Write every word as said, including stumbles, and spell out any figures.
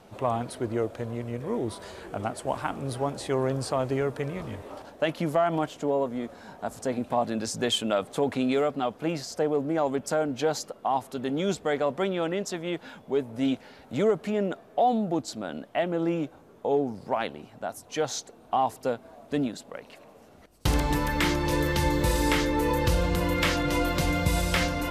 compliance with European Union rules, and that's what happens once you're inside the European Union. Thank you very much to all of you uh, for taking part in this edition of Talking Europe. Now please stay with me. I'll return just after the news break. I'll bring you an interview with the European Ombudsman, Emily O'Reilly. That's just after the news break.